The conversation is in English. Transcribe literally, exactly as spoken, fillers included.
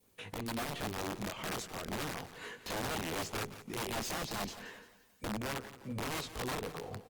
And imagine the, the hardest part now to me is that it, it seems like more, more is political